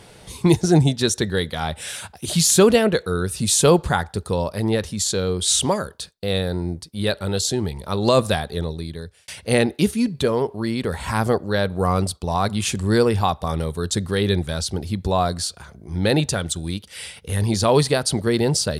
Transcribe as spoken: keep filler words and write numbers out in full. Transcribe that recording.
Isn't he just a great guy? He's so down to earth. He's so practical, and yet he's so smart and yet unassuming. I love that in a leader. And if you don't read or haven't read Ron's blog, you should really hop on over. It's a great investment. He blogs many times a week, and he's always got some great insights.